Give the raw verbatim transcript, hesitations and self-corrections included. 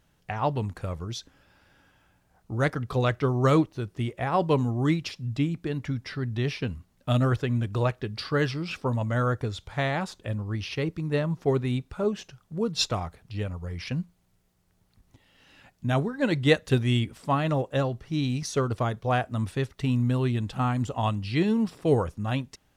album covers. Record Collector wrote that the album reached deep into tradition, unearthing neglected treasures from America's past and reshaping them for the post-Woodstock generation. Now, we're going to get to the final L P, certified platinum fifteen million times, on June fourth, nineteen